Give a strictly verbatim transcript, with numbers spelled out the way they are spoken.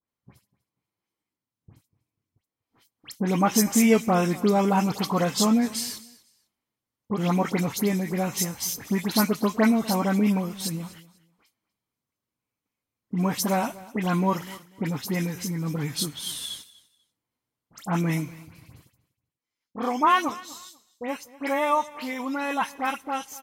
De lo más sencillo, Padre, tú hablas a nuestros corazones por el amor que nos tienes. Gracias. Espíritu Santo, tócanos ahora mismo, Señor. Muestra el amor que nos tienes en el nombre de Jesús. Amén. Romanos es, creo que, una de las cartas